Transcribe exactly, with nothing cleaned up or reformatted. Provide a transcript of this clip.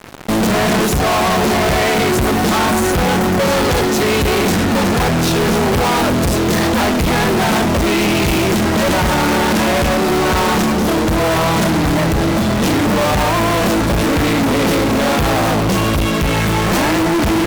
There's always the possibility of what you want I cannot be, but I am not the one you are dreaming of. And